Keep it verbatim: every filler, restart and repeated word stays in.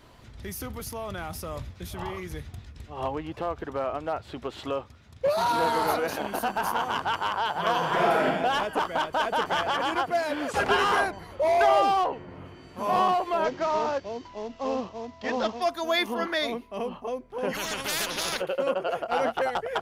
He's super slow now, so this should be easy. Oh, what are you talking about? I'm not super slow. Oh, super slow. Oh, that's a bad. That's a bad. I did a bad. I did a bad. Oh! No! Oh my um, God! Um, um, um, um, Get um, the fuck away um, from me! Um, um, um, um. I don't care.